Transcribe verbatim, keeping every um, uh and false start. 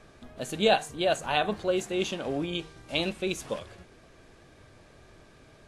I said, yes, yes, I have a PlayStation, a Wii, and Facebook.